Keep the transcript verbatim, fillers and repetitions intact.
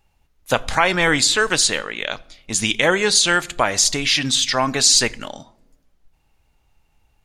The primary service area is the area served by a station's strongest signal.